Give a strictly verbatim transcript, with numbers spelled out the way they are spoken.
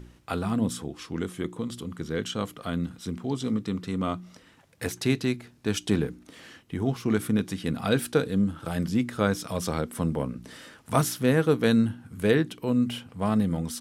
Alanus Hochschule für Kunst und Gesellschaft ein Symposium mit dem Thema Ästhetik der Stille. Die Hochschule findet sich in Alfter im Rhein-Sieg-Kreis außerhalb von Bonn. Was wäre, wenn Welt- und Wahrnehmungs